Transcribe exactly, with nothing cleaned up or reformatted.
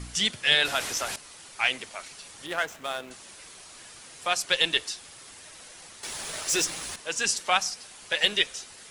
Deep L hat gesagt, eingepackt. Wie heißt man? Fast beendet. Es ist, es ist fast beendet.